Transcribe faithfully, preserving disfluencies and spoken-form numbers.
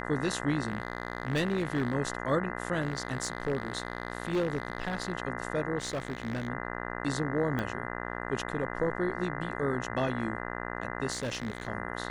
For this reason, many of your most ardent friends and supporters feel that the passage of the federal suffrage amendment is a war measure which could appropriately be urged by you at this session of Congress.